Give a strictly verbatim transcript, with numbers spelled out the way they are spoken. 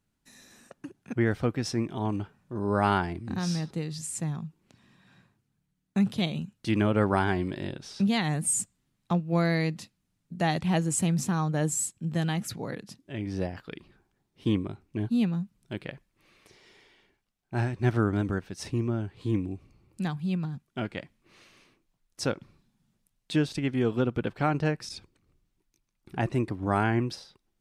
We are focusing on rhymes. Ah, meu Deus do céu. Okay. Do you know what a rhyme is? Yes. A word that has the same sound as the next word. Exactly. Rima. Yeah? Rima. Okay. I never remember if it's rima, rimu. No, rima. Okay. So, just to give you a little bit of context, I think rhymes